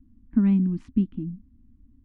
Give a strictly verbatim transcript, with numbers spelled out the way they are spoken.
Karain was speaking.